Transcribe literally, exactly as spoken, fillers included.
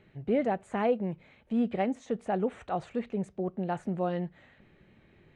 Bilder zeigen, wie Grenzschützer Luft aus Flüchtlingsbooten lassen wollen.